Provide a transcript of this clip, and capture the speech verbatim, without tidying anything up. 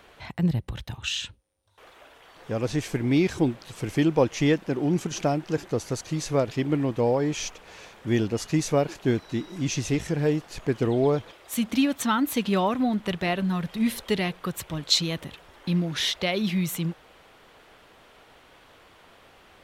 Eine Reportage. Ja, das ist für mich und für viele Baldschiedner unverständlich, dass das Kieswerk immer noch da ist, weil das Kieswerk dort unsere Sicherheit bedroht. Seit dreiundzwanzig Jahren wohnt der Bernhard Üfteregger zu Baldschieder, im Steinhaus im